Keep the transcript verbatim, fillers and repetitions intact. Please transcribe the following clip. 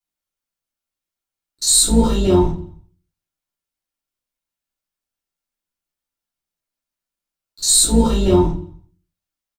Souriant. Souriant.